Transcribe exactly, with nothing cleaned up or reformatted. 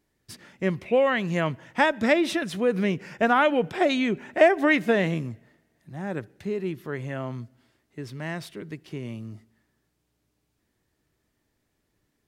imploring him, have patience with me and I will pay you everything. And out of pity for him, his master, the king,